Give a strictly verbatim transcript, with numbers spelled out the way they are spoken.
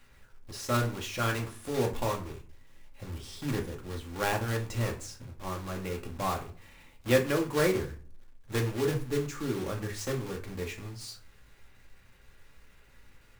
The sun was shining full upon me, and the heat of it was rather intense upon my naked body, yet no greater than would have been true under similar conditions